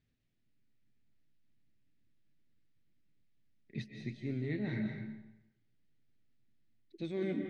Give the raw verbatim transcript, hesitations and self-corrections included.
¿Este quién era? Estos son